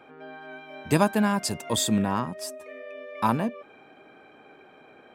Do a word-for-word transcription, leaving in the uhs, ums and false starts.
devatenáct set osmnáct aneb